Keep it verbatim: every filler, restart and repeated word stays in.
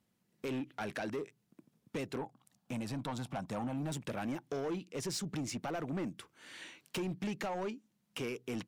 el alcalde Petro en ese entonces plantea una línea subterránea. Hoy ese es su principal argumento. ¿Qué implica hoy? Que el